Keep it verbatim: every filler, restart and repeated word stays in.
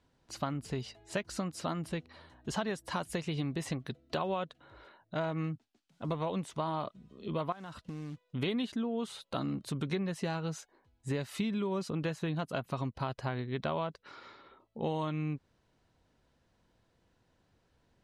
zwanzig sechsundzwanzig. Es hat jetzt tatsächlich ein bisschen gedauert, ähm, aber bei uns war über Weihnachten wenig los, dann zu Beginn des Jahres sehr viel los und deswegen hat es einfach ein paar Tage gedauert und